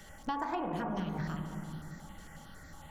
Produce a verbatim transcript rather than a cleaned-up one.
เราจะให้หนูทำไงอะคะ